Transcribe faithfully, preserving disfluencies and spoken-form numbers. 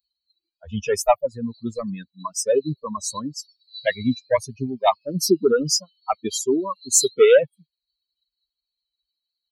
A gente já está fazendo o cruzamento de uma série de informações para que a gente possa divulgar com segurança a pessoa, o C P F